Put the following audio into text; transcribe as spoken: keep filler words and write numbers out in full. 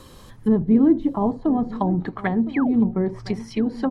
The village also was home to Cranfield University's Silsoe